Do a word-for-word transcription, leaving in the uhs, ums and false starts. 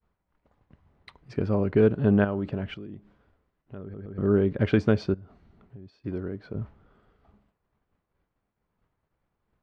These guys all look good, and now we can actually, now that we have a rig, actually it's nice to maybe see the rig, so.